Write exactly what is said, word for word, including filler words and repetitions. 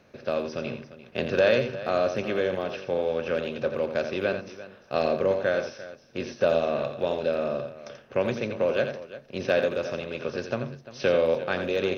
And today, uh, thank you very much for joining the Broadcast event. Uh, Broadcast is the one of the promising project inside of the Sonium ecosystem. So I'm really